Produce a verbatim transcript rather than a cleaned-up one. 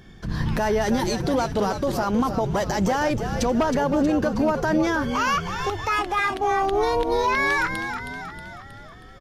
Kayaknya itu Latu-Latu sama Pop-Light ajaib. Coba gabungin kekuatannya. Eh, kita gabungin ya.